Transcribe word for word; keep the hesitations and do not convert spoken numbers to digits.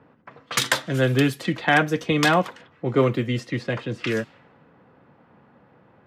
And then these two tabs that came out will go into these two sections here.